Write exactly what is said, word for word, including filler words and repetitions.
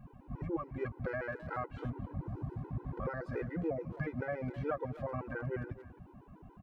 It wouldn't be a bad option. But like I said, if you want big names, you're not gonna find them down here.